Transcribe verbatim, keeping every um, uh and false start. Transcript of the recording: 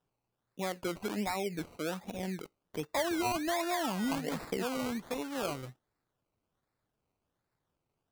Yeah, did he know beforehand that... Oh, yeah, no, no, he was still in favor of it.